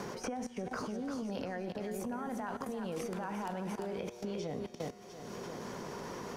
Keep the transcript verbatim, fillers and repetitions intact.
Yes, you're cleaning the area, but it's not about cleaning, it's about having good adhesion.